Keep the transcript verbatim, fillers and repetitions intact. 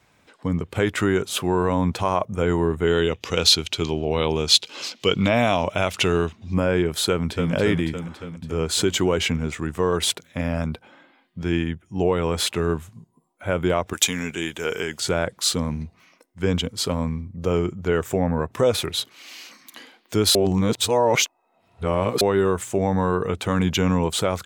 When the Patriots were on top, they were very oppressive to the Loyalists. But now, after May of seventeen eighty, the situation has reversed, and the Loyalists are, have the opportunity to exact some vengeance on the, their former oppressors. This Sawyer, former Attorney General of South